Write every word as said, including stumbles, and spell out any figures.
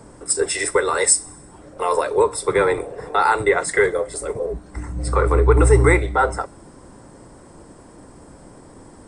and she just went like this, and I was like, whoops, we're going, like Andy, I screwed, I was just like, whoa, it's quite funny, but nothing really bad's happened.